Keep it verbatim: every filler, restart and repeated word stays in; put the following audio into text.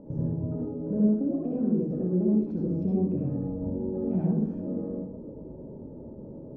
There are four areas that relate to this gender gap: health,